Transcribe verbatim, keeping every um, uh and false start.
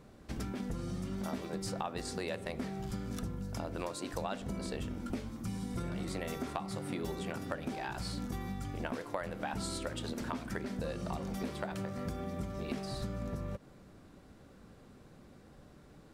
Um, it's obviously, I think, uh, the most ecological decision. You're not using any fossil fuels, you're not burning gas, you're not requiring the vast stretches of concrete that automobile traffic needs.